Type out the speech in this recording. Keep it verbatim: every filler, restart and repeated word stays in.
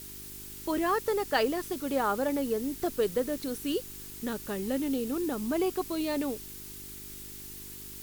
పురాతన కైలాసగుడి ఆవరణ ఎంత పెద్దదో చూసి నా కళ్ళను నేను నమ్మలేకపోయాను.